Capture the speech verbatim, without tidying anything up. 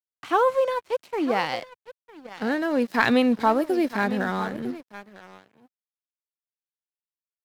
How have we not picked her yet? I don't know. We've had, I mean, probably because we've had her on.